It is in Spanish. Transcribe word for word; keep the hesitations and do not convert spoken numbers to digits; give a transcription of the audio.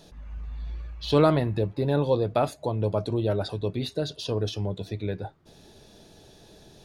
Solamente obtiene algo de paz cuando patrulla las autopistas sobre su motocicleta.